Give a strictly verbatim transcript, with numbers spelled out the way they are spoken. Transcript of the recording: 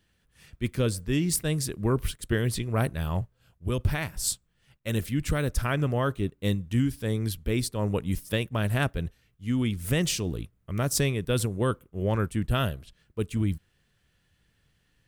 Because these things that we're experiencing right now will pass. And if you try to time the market and do things based on what you think might happen, you eventually, I'm not saying it doesn't work one or two times, but you eventually